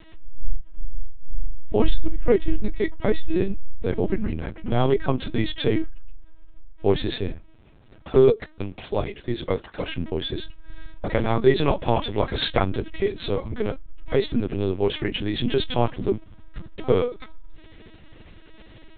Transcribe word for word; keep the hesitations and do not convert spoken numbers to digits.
Voices that we created and the kick pasted in, they've all been renamed. Now we come to these two voices here. Perk and Plate. These are both percussion voices. Okay, now these are not part of like a standard kit, so I'm going to paste in another voice for each of these and just title them Perk.